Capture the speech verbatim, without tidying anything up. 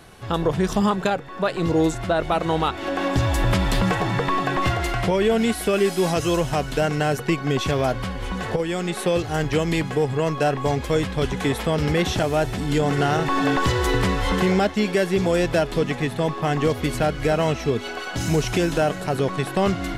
همراهی خواهم کرد و امروز در برنامه پایان سال دو هزار و هفده نزدیک می شود. پایان سال انجام بحران در بانک‌های تاجیکستان می شود یا نه؟ قیمت گاز مایع در تاجیکستان پنجاه درصد گران شد. مشکل در قزاقستان